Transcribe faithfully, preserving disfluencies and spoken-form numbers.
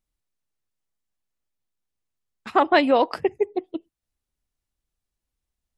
Ama yok.